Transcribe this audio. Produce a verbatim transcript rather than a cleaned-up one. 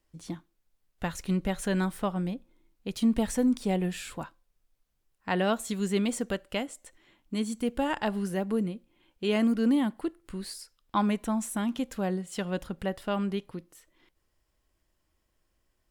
Parce qu'une personne informée est une personne qui a le choix. Alors, si vous aimez ce podcast, n'hésitez pas à vous abonner et à nous donner un coup de pouce en mettant cinq étoiles sur votre plateforme d'écoute.